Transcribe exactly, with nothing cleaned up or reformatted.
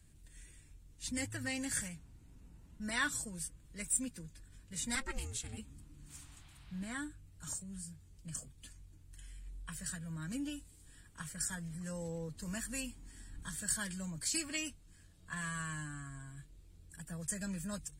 שני תווי נכה, מאה אחוז לצמיתות, לשני הפנים שלי, מאה אחוז נכות. אף אחד לא מאמין לי, אף אחד לא תומך בי, אף אחד לא מקשיב לי. אה... אתה רוצה גם לבנות